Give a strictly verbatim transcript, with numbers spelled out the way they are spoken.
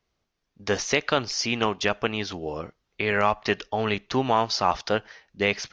The Second Sino-Japanese War erupted only two months after the expedition.